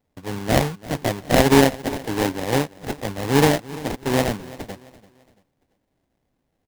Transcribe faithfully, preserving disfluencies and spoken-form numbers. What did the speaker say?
Evidentment, la Cantàbria, Castella i Lleó, Extremadura i Castella-La Manxa.